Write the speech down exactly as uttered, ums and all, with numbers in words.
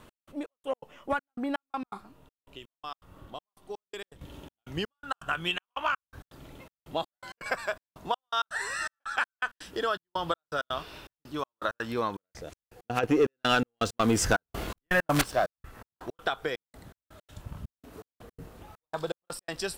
mioso wana mina mama kima mama ko dire mimana na mina mama mama ini wajib berasa no jiwa berasa jiwa berasa nah hati ini dengan mas mamiskat ini mamiskat tape berapa persen